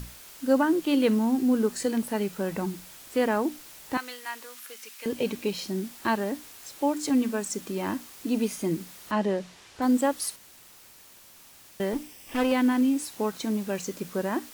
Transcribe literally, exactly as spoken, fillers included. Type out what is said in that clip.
गोबां गेलेमु मुलुगसोलोंसालिफोर दं, जेराव तामिलनाडु फिजिकेल एडुकेशन आरो स्पर्ट्स इउनिभार्सिटिया गिबिसिन आरो पान्जाब आरो हारियानानि स्पर्ट्स इउनिभार्सिटिफोरा